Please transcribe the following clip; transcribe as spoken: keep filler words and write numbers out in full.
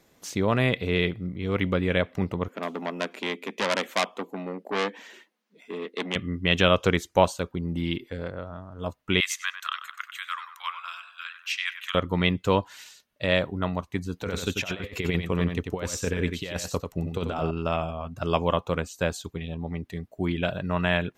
E io ribadirei, appunto, perché è una domanda che, che ti avrei fatto comunque e, e mi, mi ha già dato risposta, quindi eh, l'outplacement, anche per chiudere un po' il, il cerchio, l'argomento è un ammortizzatore sociale che eventualmente può essere richiesto appunto dal, dal lavoratore stesso, quindi nel momento in cui la, non è